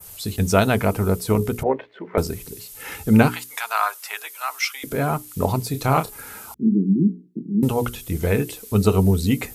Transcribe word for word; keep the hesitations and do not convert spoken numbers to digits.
sich in seiner Gratulation betont zuversichtlich. Im Nachrichtenkanal Telegram schrieb er, noch ein Zitat, beeindruckt die Welt, unsere Musik